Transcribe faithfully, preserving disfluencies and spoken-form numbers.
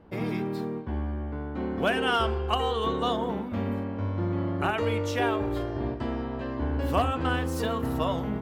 When I'm all alone, I reach out for my cell phone.